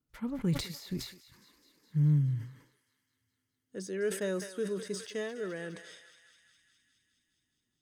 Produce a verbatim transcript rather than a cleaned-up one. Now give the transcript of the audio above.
Probably too sweet. Hmm. Aziraphale swiveled his chair around.